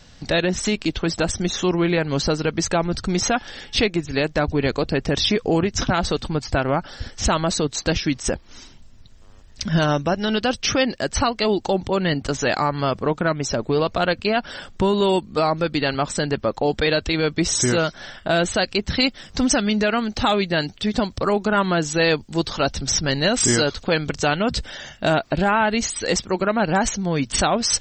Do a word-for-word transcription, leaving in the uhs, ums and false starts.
ინტერესი, კითხვის დასმის სურვილი ან მოსაზრების გამოთქმისა შეგიძლიათ დაგვირეკოთ ეთერში ორი ცხრაას ოთხმოცდარვა სამას ოცდაშვიდზე. ბატონო და ჩვენ ცალკეულ კომპონენტზე ამ პროგრამისა გველაპარაკია, ბოლო ამბებიდან მახსენდება კოოპერატივების საკითხი, თუმცა მინდა რომ თავიდან თვითონ პროგრამაზე ვუთხრათ მსმენელს, თქვენ ბრძანოთ, რა არის ეს პროგრამა, რას მოიცავს